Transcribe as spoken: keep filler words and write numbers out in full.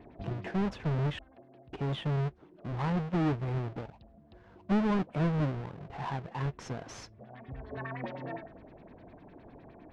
transformation education widely available. We want everyone to have access.